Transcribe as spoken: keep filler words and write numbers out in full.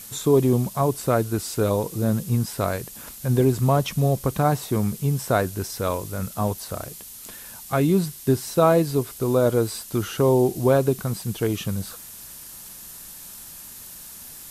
sodium outside the cell than inside, and there is much more potassium inside the cell than outside. I used the size of the letters to show where the concentration is